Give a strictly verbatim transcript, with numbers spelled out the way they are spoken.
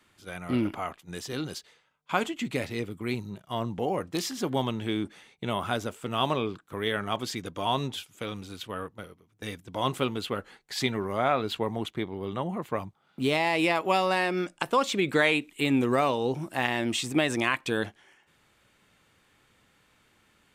then, or mm. apart from this illness. How did you get Eva Green on board? This is a woman who, you know, has a phenomenal career, and obviously the Bond films is where they, the Bond film is where Casino Royale is where most people will know her from. Yeah, yeah. Well, um, I thought she'd be great in the role. Um, she's an amazing actor.